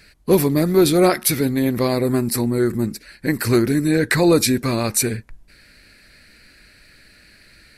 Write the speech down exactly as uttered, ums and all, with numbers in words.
Other members are active in the environmental movement, including the Ecology Party.